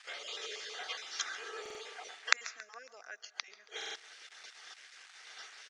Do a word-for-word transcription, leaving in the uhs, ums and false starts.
песня влада а четыре